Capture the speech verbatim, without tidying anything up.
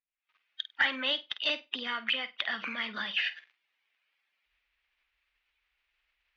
I make it the object of my life.